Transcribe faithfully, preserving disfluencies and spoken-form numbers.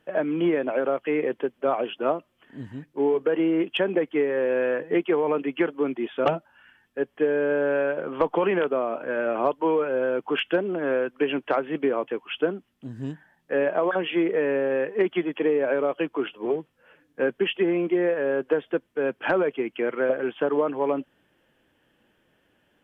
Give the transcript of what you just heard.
ئەمنیە عێراقی داعشدا و بەری چەندێکی ئێکی هۆڵندی گرت بوون دیسا ڤەکۆڵینەدا هات بۆ کوشتن بێژم تعزیبی هاتێ کوشتن ئەوانژی ئێکی دیترێ عێراقی کوشت بوو پشتی هینگێ دەستە هەوەکێ کرد سەروان هۆڵند